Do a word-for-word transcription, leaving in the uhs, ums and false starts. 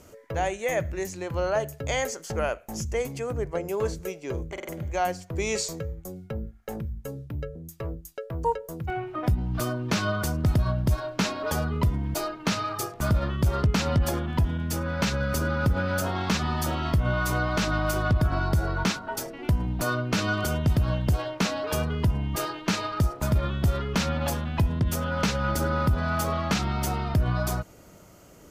That yeah, please leave a like and subscribe. Stay tuned with my newest video. Guys, peace.